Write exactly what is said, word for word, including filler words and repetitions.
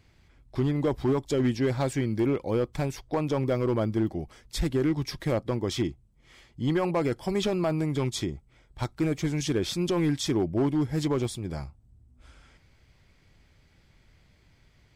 군인과 부역자 위주의 하수인들을 어엿한 수권정당으로 만들고 체계를 구축해왔던 것이 이명박의 커미션 만능 정치, 박근혜 최순실의 신정일치로 모두 헤집어졌습니다.